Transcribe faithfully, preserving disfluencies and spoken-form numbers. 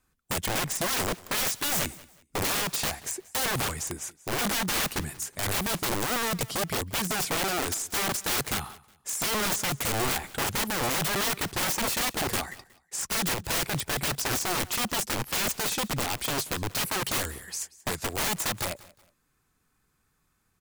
which makes you less busy. With all checks, invoices, legal documents, and everything you need to keep your business running with Stamps dot com. Seamlessly connect with every major marketplace and shopping cart. Schedule package pickups and see the cheapest and fastest shipping options from different carriers. With the rates up to